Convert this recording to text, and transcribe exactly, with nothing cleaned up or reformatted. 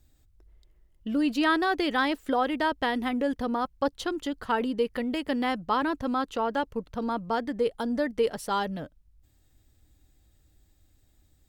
Louisiana दे राहें Florida panhandle थमां पच्छम च खाड़ी दे कंढे कन्नै बारां थमां चौदां फुट्ट थमां बद्ध दे अंधड़ दे असार न।